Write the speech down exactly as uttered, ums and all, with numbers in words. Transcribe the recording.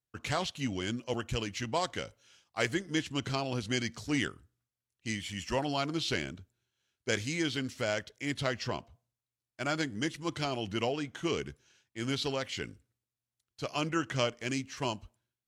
Murkowski win over Kelly Chewbacca. I think Mitch McConnell has made it clear, he's, he's drawn a line in the sand, that he is, in fact, anti-Trump. And I think Mitch McConnell did all he could in this election to undercut any Trump